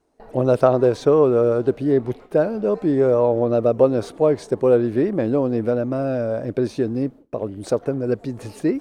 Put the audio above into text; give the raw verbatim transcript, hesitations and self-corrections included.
On attendait ça là, depuis un bout de temps, là, puis euh, on avait bon espoir que c'était pas arrivé, mais là, on est vraiment euh, impressionné par une certaine rapidité.